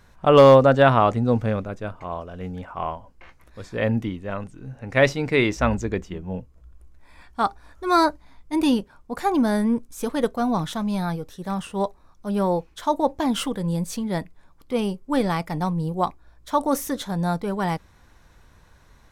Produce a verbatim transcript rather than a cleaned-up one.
Hello， 大家好，听众朋友大家好，兰玲你好，我是 Andy， 这样子很开心可以上这个节目。好，那么 Andy， 我看你们协会的官网上面啊有提到说，哦，有超过半数的年轻人对未来感到迷惘，超过四成呢对未来